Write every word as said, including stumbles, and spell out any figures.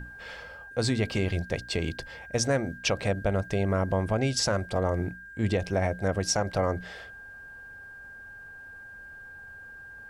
Az ügyek érintettjeit. Ez nem csak ebben a témában van, így számtalan ügyet lehetne, vagy számtalan